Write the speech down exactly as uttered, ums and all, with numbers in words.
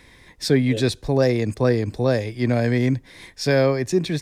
So you yeah. just play and play and play, you know what I mean? So it's interesting.